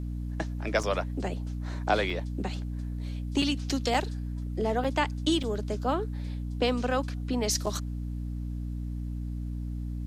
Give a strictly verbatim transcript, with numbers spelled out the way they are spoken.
Hankazora. Bai. Alegia. Bai. Tilly Tuter, laurogeita hiru urteko Pembroke Pinesko